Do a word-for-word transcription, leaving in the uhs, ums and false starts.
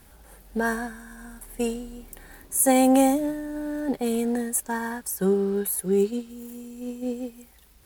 my feet, singing, ain't this life so sweet?